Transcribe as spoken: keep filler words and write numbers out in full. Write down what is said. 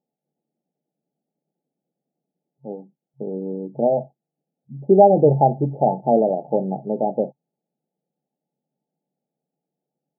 โอเคก็คิดว่ามันเป็นความคิดของใครหลายๆคนนะในการเปิด